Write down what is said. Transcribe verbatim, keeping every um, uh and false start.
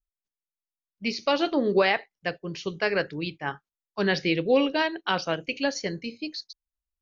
Disposa d'un web de consulta gratuïta, on es divulguen els articles científics.